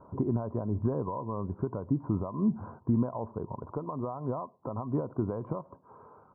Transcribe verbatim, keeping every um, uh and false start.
die Inhalte ja nicht selber, sondern sie führt halt die zusammen, die mehr Ausregung haben. Jetzt könnte man sagen, ja, dann haben wir als Gesellschaft